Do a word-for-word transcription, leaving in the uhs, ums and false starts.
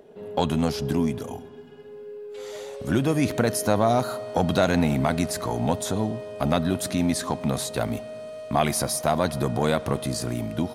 Odnož druidov. V ľudových predstavách, obdarený magickou mocou a nadľudskými schopnosťami, mali sa stavať do boja proti zlým duchom